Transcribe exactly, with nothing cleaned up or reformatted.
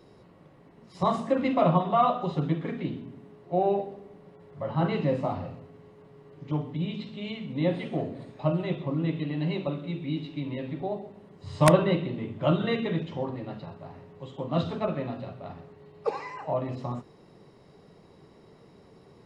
संस्कृति पर हमला उस विकृति को बढ़ाने जैसा है जो बीज की नियति को फलने फूलने के लिए नहीं बल्कि बीज की नियति को सड़ने के लिए, गलने के लिए छोड़ देना चाहता है, उसको नष्ट कर देना चाहता है। और ये